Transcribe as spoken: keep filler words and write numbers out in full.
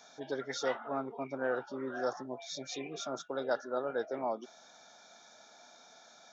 Computer che si occupano di contenere archivi di dati molto sensibili sono scollegati dalla rete Modulo.